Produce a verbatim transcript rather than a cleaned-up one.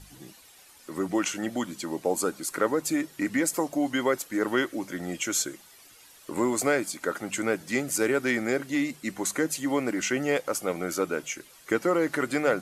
Вы больше не будете выползать из кровати и без толку убивать первые утренние часы. Вы узнаете, как начинать день с заряда энергии и пускать его на решение основной задачи, которая кардинально